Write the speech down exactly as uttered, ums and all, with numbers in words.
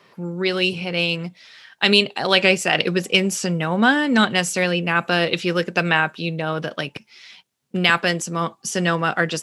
really hitting. I mean, like I said, it was in Sonoma, not necessarily Napa. If you look at the map, you know that like Napa and Sonoma are just